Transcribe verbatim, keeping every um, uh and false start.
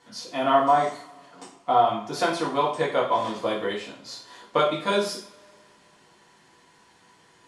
And our mic, um, the sensor will pick up on those vibrations. But because